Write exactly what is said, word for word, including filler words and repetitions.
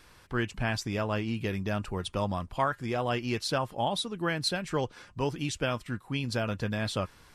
Bridge past the L I E getting down towards Belmont Park. The L I E itself, also the Grand Central, both eastbound through Queens out into Nassau.